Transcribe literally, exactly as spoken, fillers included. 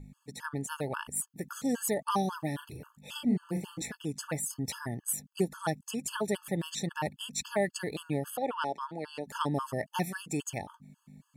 determines otherwise. The clues are all around you, hidden within tricky twists and turns. You'll collect detailed information about each character in your photo album where you'll comb over every detail.